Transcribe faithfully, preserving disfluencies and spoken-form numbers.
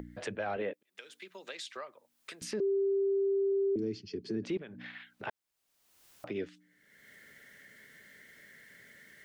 That's about it. Those people, they struggle. Consistent relationships. And it's even a copy of